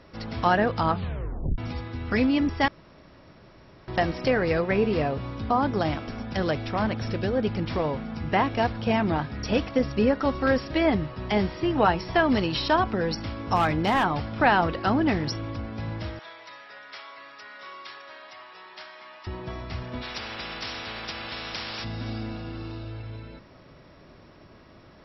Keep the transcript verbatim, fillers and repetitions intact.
auto off, premium sound, and stereo radio, fog lamps, electronic stability control, backup camera. Take this vehicle for a spin and see why so many shoppers are now proud owners.